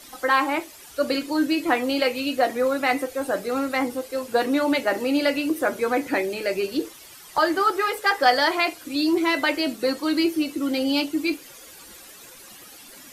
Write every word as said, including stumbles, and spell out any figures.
कपड़ा है तो बिल्कुल भी ठंड नहीं लगेगी। गर्मियों में पहन सकते हो, सर्दियों में पहन सकते हो। गर्मियों में गर्मी नहीं लगेगी, सर्दियों में ठंड नहीं लगेगी। ऑल्दो जो इसका कलर है क्रीम है, बट ये बिल्कुल भी सी थ्रू नहीं है, क्योंकि